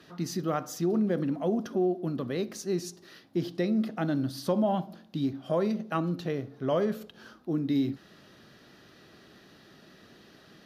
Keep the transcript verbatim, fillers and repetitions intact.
Die Situation, wenn man im Auto unterwegs ist, ich denke an den Sommer, die Heuernte läuft und die